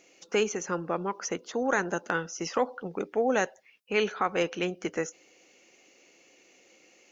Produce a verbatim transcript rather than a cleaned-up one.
teise samba makseid suurendada, siis rohkem kui pooled L H V klientidest